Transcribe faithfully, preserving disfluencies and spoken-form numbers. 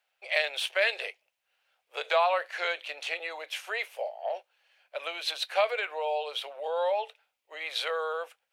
and spending. The dollar could continue its free fall and lose its coveted role as a world reserve